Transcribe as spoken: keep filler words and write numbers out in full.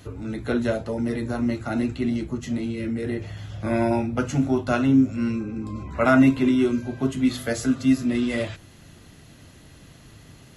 निकल जाता हूँ। मेरे घर में खाने के लिए कुछ नहीं है, मेरे बच्चों को तालीम पढ़ाने के लिए उनको कुछ भी फैसिलिटीज नहीं है।